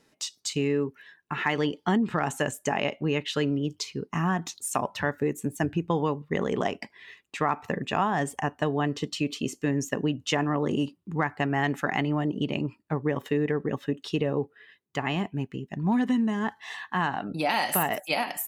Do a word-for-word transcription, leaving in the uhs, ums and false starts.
to a highly unprocessed diet, we actually need to add salt to our foods. And some people will really like drop their jaws at the one to two teaspoons that we generally recommend for anyone eating a real food or real food keto diet, maybe even more than that. Um, yes. But yes.